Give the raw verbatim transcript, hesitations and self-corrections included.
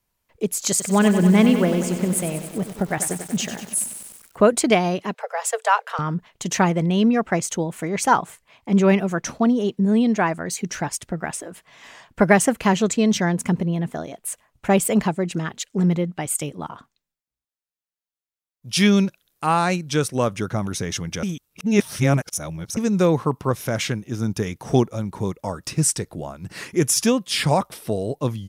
It's just one of the many ways you can save with Progressive Insurance. Quote today at Progressive dot com to try the Name Your Price tool for yourself and join over twenty-eight million drivers who trust Progressive. Progressive Casualty Insurance Company and Affiliates. Price and coverage match limited by state law. June, I just loved your conversation with Jessie. Even though her profession isn't a quote-unquote artistic one, it's still chock full of